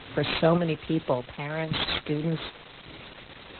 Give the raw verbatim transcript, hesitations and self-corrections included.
for so many people, parents, students,